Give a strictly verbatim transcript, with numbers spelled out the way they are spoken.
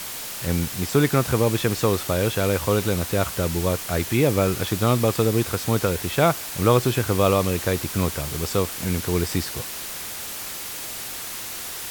הם ניסו לקנות חברה בשם SourceFire, שהיה לה יכולת לנתח תעבורת איי פי, אבל השלטונות בארצות הברית חסמו את הרכישה, הם לא רצו שחברה לא אמריקאית תקנו אותה, ובסוף הם נמכרו לסיסקו.